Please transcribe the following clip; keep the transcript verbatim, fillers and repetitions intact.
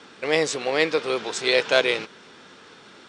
En su momento tuve posibilidad de estar en